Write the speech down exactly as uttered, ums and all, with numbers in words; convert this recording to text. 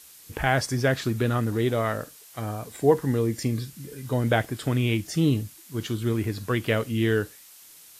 past, he's actually been on the radar uh, for Premier League teams going back to twenty eighteen, which was really his breakout year